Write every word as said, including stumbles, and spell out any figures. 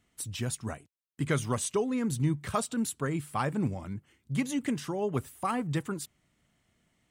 It's just right. Because Rust-Oleum's new Custom Spray five in one gives you control with five different